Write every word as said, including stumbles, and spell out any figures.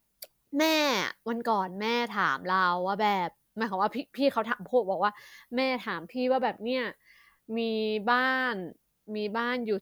แม่อะ วันก่อนแม่ถามเราว่าแบบ หมายความว่า พี่ พี่เขาถาม โพ บอกว่า "แม่ถามพี่ว่าแบบเนี่ย มีบ้าน มีบ้านอยู่"